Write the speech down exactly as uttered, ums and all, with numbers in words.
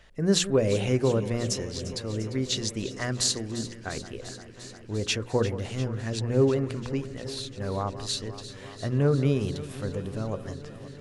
In this way, Hegel advances until he reaches the absolute idea, which, according to him, has no incompleteness, no opposite, and no need for the development